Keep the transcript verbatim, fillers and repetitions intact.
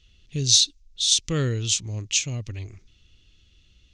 His spurs want sharpening.